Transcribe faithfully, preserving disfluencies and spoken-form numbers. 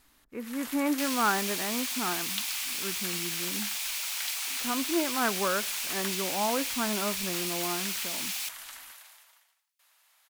If you change your mind at any time, returned Eugene, come to me at my works, and you'll always find an opening in the lime kiln.